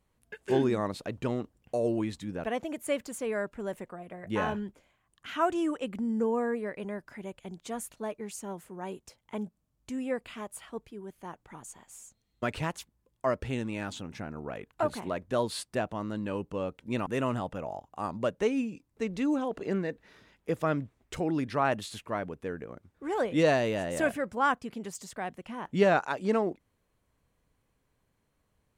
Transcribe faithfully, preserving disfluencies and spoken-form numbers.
fully honest, I don't always do that. But I think it's safe to say you're a prolific writer. Yeah. Um, how do you ignore your inner critic and just let yourself write? And do your cats help you with that process? My cats are a pain in the ass when I'm trying to write. Because, okay. like, they'll step on the notebook. You know, they don't help at all. Um, but they they do help in that if I'm totally dry, I just describe what they're doing. Really? Yeah, yeah, yeah. So if you're blocked, you can just describe the cat? Yeah, uh, you know...